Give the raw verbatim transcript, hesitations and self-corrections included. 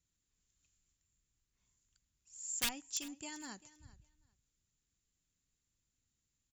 сайт чемпионат